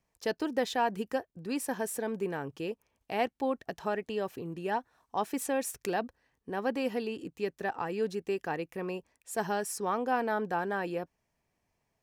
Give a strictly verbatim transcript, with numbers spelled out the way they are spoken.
चतुर्दशाधिक द्विसहस्रं दिनाङ्के airport authority of India officers club, नवदेहली इत्यत्र आयोजिते कार्यक्रमे सः स्वाङ्गानां दानाय